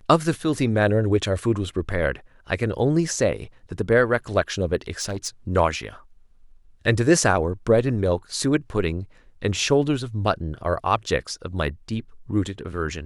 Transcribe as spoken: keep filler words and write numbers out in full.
Of the filthy manner in which our food was prepared, I can only say that the bare recollection of it excites nausea. And to this hour, bread and milk, suet pudding, and shoulders of mutton are objects of my deep-rooted aversion.